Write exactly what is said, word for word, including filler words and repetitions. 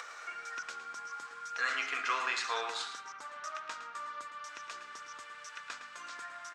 And then you can drill these holes.